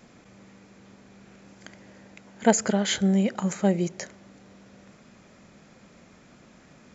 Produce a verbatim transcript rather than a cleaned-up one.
раскрашенный алфавит